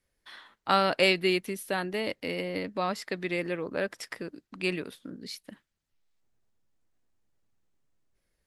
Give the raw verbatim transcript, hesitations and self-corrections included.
Aa, evde yetişsen de e, başka bireyler olarak çıkı geliyorsunuz işte.